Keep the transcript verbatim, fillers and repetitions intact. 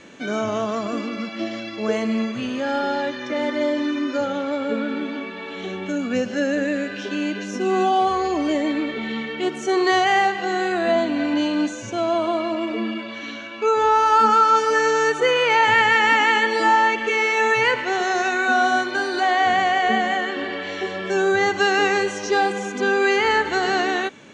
Long when we are dead and gone, the river keeps rolling, it's a never-ending song. Roll, Louisiana, like a river on the land. The river's just a